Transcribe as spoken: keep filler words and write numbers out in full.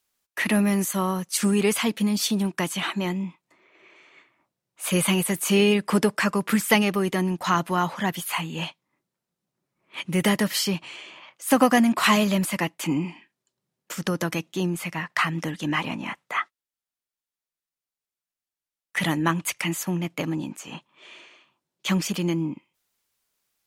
그러면서 주위를 살피는 신용까지 하면 세상에서 제일 고독하고 불쌍해 보이던 과부와 호라비 사이에 느닷없이 썩어가는 과일 냄새 같은 부도덕의 끼임새가 감돌기 마련이었다. 그런 망측한 속내 때문인지 경실이는